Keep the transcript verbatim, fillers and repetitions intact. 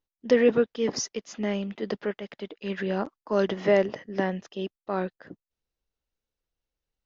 The river gives its name to the protected area called Veld Landscape Park.